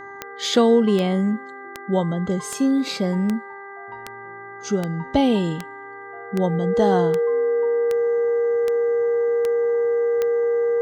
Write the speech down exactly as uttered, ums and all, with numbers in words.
收敛我们的心神，准备我们的